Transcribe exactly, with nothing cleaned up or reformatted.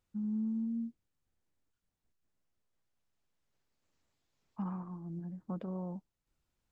うーん。ああ、なるほど。